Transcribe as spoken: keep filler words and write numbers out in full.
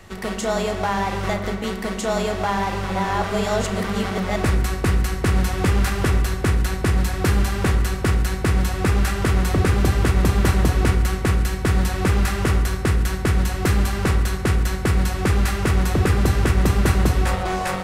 Control your body, let the beat control your body. На обоёшку гипнот.